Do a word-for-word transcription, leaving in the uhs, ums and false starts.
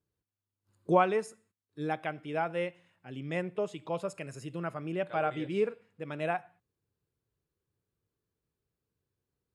¿Cuál es la cantidad de alimentos y cosas que necesita una familia Calorías. para vivir de manera